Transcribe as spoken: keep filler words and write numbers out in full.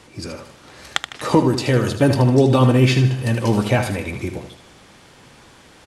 He's a Cobra terrorist bent on world domination and over-caffeinating people.